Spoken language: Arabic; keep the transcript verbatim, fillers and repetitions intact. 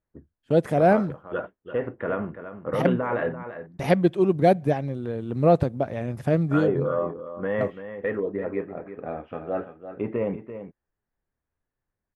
شويه كلام. لا شايف الكلام الراجل ده تحب على قد. تحب تقوله بجد يعني ل- لمراتك بقى، يعني انت فاهم دي. ايوه ايوه طب ماشي، حلوه دي، هجيبها، هشغلها. ايه تاني؟